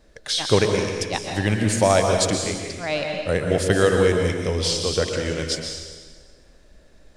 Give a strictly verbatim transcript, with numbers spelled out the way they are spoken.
Yeah. Go to eight. Yeah. If you're going to do five, let's do eight. Right. Right. And we'll figure out a way to make those those extra units